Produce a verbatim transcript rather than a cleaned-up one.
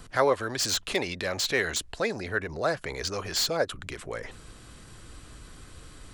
However, Missus Kinney downstairs plainly heard him laughing as though his sides would give way.